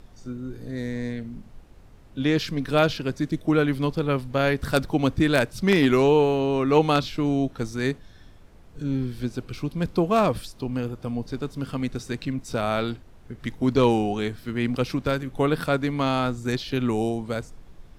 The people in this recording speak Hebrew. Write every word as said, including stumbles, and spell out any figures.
לי יש מגרש שרציתי כולה לבנות עליו בית חד קומתי לעצמי, לא, לא משהו כזה, וזה פשוט מטורף. זאת אומרת, אתה מוצא את עצמך מתעסק עם צה"ל, ופיקוד העורף, ועם רשות, כל אחד עם הזה שלו, ואז